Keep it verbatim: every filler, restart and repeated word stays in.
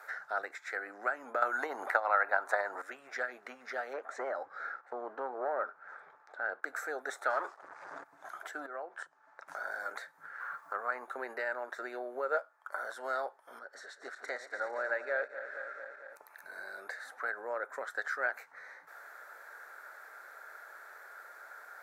Alex Cherry, Rainbow Lynn, Carla Aragante and V J D J X L for Doug Warren. Uh, big field this time, two-year-olds, and the rain coming down onto the all-weather as well. It's a stiff test and away they go, and spread right across the track.